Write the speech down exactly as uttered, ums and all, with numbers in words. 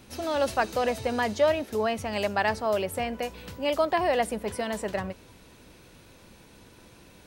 Es uno de los factores de mayor influencia en el embarazo adolescente en el contagio de las infecciones de transmisión.